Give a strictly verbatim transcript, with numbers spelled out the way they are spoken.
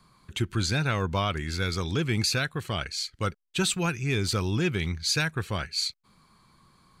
to present our bodies as a living sacrifice. But just what is a living sacrifice?